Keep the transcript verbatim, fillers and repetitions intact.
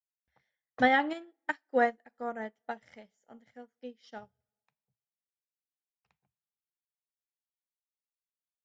Mae angen agwedd agored barchus ond uchelgeisiol.